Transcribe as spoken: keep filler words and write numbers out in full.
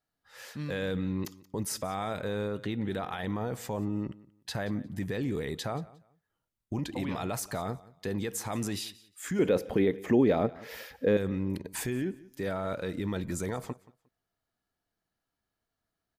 Mhm. Ähm, und zwar äh, reden wir da einmal von Time Devaluator und oh, eben ja. Alaska, denn jetzt haben sich für das Projekt Floja ähm, Phil, der äh, ehemalige Sänger von